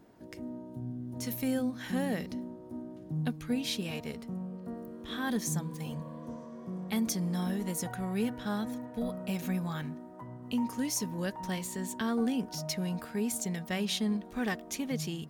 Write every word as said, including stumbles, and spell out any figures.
To feel heard, appreciated, part of something, and to know there's a career path for everyone. Inclusive workplaces are linked to increased innovation, productivity